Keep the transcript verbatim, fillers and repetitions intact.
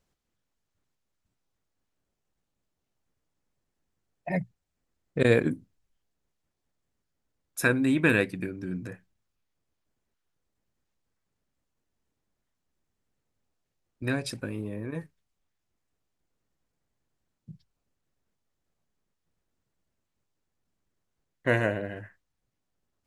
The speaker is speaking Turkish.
Ee, Sen neyi merak ediyorsun düğünde? Ne açıdan yani?